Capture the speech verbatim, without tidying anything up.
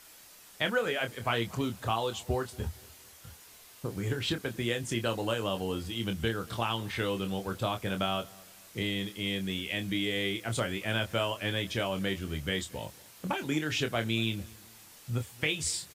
And really, if I include college sports, the, the leadership at the N C double A level is even bigger clown show than what we're talking about in, in the N B A, I'm sorry, the N F L, N H L, and Major League Baseball. And by leadership, I mean the face